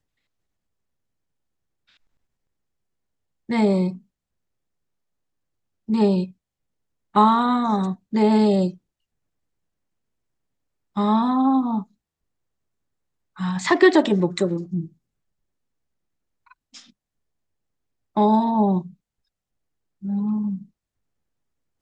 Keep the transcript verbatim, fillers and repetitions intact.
네, 네. 아, 네. 아, 아, 사교적인 목적으로. 음. 어, 음.